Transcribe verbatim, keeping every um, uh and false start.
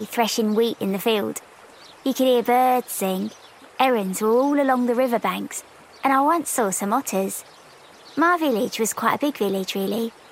threshing wheat in the field. You could hear birds sing. Herons were all along the riverbanks, and I once saw some otters. My village was quite a big village, really.